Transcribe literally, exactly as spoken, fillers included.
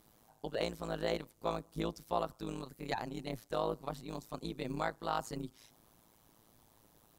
op de een of andere reden kwam ik heel toevallig toen, omdat ik ja, aan iedereen vertelde, was er iemand van eBay Marktplaats en die